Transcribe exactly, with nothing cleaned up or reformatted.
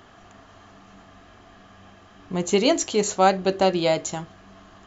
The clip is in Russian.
материнские свадьбы тольятти